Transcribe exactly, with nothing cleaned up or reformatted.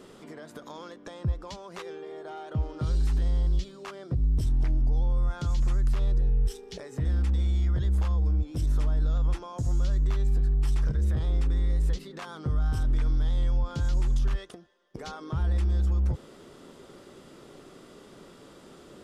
That's the only thing that gon' heal it. I don't understand you women who go around pretending as if they really fall with me. So I love them all from a distance. Cause the same bitch say she down the ride, be the main one who trickin'. Got my limits with